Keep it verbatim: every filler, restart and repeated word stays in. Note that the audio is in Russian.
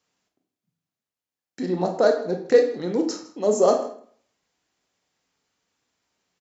перемотать на пять минут назад